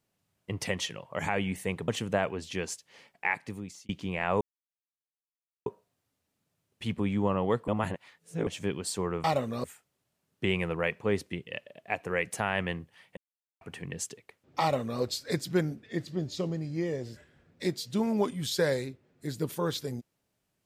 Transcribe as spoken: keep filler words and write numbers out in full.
intentional, or how you think. Much of that was just actively seeking out people you want to work with. So much of it was sort of, I don't know, being in the right place, be at the right time, and, and opportunistic. I don't know. It's it's been it's been so many years. It's doing what you say is the first thing.